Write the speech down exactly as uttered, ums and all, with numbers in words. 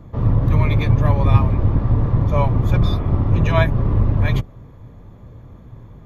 Don't want to get in trouble with that one. So, enjoy. Thanks.